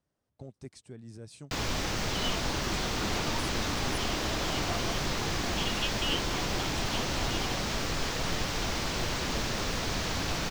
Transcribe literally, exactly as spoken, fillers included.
Contextualisation.